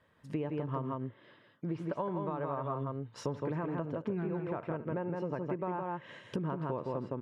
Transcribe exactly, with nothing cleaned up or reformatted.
vet om han, han visste om vad det var han, som skulle hända. Att det är oklart. Men, men, men som sagt, det är bara de här två som, som